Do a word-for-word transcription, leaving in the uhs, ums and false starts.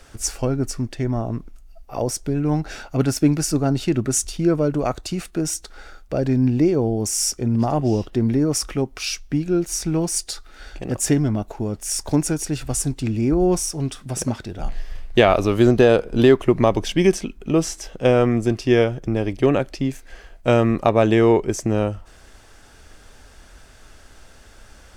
Jetzt Folge zum Thema Ausbildung, aber deswegen bist du gar nicht hier. Du bist hier, weil du aktiv bist bei den Leos in Marburg, dem Leos Club Spiegelslust. Genau. Erzähl mir mal kurz. Grundsätzlich, was sind die Leos und was ja. macht ihr da? Ja, also wir sind der Leo Club Marburg Spiegelslust, ähm, sind hier in der Region aktiv, ähm, aber Leo ist eine